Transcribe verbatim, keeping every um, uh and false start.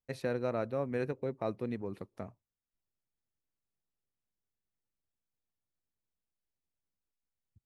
इस शहर का राजा और मेरे से कोई फालतू नहीं बोल सकता।